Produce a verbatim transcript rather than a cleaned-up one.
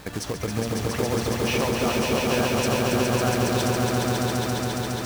It's what the normal controllers on the shotgun.